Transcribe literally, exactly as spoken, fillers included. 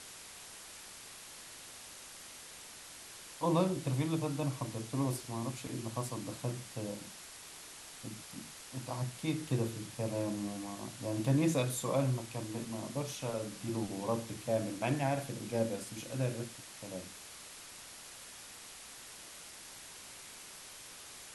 والله الانترفيو اللي فات ده انا حضرت له، بس ما اعرفش ايه اللي حصل. دخلت ات- اتعكيت كده في الكلام، وما يعني كان يسأل سؤال ما كان ما اقدرش اديله رد كامل، مع اني عارف الاجابة بس مش قادر ارتب الكلام.